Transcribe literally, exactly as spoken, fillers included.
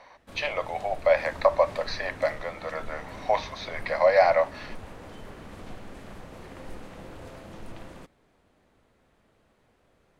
Csillogó hópelyhek tapadtak szépen göndörödő, hosszú szőke hajára,